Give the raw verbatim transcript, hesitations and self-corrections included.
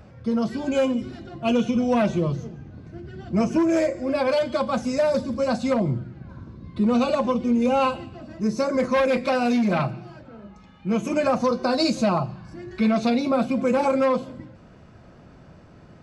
que nos unen a los uruguayos. Nos une una gran capacidad de superación, que nos da la oportunidad de ser mejores cada día. Nos une la fortaleza que nos anima a superarnos